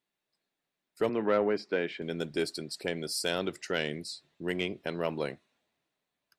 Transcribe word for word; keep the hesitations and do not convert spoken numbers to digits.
From the railway station in the distance came the sound of trains, ringing and rumbling.